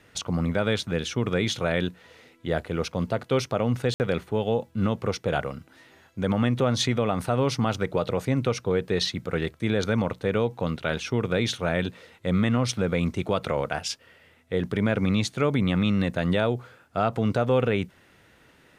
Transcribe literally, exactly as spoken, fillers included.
las comunidades del sur de Israel y a que los contactos para un cese del fuego no prosperaron. De momento han sido lanzados más de cuatrocientos cohetes y proyectiles de mortero contra el sur de Israel en menos de veinticuatro horas. El primer ministro, Benjamin Netanyahu, ha apuntado reiteradamente